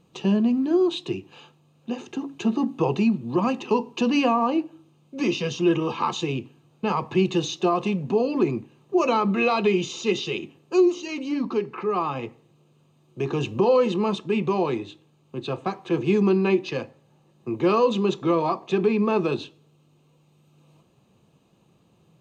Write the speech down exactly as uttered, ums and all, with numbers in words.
Turning nasty. Left hook to the body, right hook to the eye. Vicious little hussy. Now Peter's started bawling. What a bloody sissy. Who said you could cry? Because boys must be boys. It's a fact of human nature. And girls must grow up to be mothers.